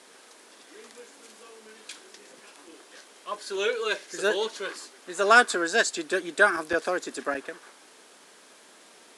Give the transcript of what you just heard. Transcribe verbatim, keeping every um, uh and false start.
Absolutely, it's a fortress. He's allowed to resist, you don't, you don't have the authority to break him.